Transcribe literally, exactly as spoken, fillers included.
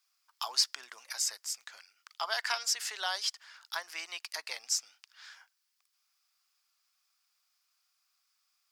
Ausbildung ersetzen können. Aber er kann sie vielleicht ein wenig ergänzen.